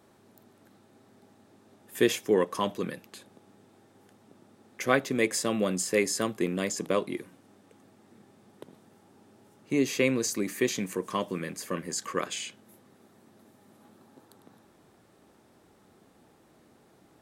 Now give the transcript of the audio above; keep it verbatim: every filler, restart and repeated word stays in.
Fish for a compliment. Try to make someone say something nice about you. He is shamelessly fishing for compliments from his crush.